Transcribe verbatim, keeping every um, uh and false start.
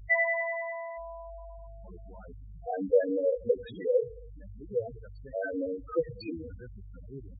And then uh, Lucio, and then Christy,